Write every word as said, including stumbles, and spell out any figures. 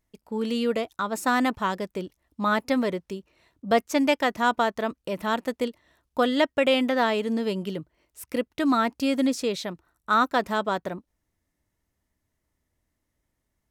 കൂലിയുടെ അവസാനഭാഗത്തിൽ മാറ്റം വരുത്തി, ബച്ചൻ്റെ കഥാപാത്രം യഥാർത്ഥത്തിൽ കൊല്ലപ്പെടേണ്ടതായിരുന്നുവെങ്കിലും സ്ക്രിപ്റ്റ് മാറ്റിയതിനുശേഷം ആ കഥാപാത്രം